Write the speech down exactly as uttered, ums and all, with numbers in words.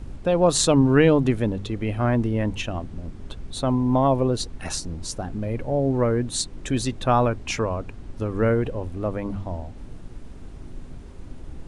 There was some real divinity behind the enchantment, some marvelous essence that made all roads Tusitala trod the road of loving heart.